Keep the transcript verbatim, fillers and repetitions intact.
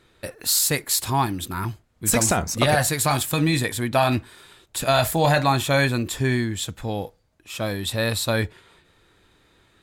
Six times now. We've six done, times? Yeah, okay. six times for music. So we've done t- uh, four headline shows and two support shows here. So